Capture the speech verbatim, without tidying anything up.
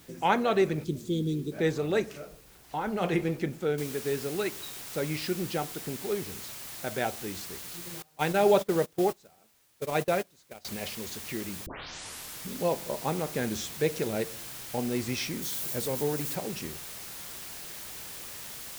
I'm not even confirming that there's a leak. I'm not even confirming that there's a leak. So you shouldn't jump to conclusions about these things. I know what the reports are, but I don't discuss national security. Well, I'm not going to speculate on these issues, as I've already told you.